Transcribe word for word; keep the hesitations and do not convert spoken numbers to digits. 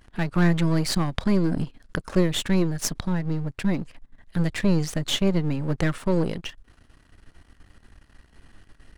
I gradually saw plainly the clear stream that supplied me with drink, and the trees that shaded me with their foliage.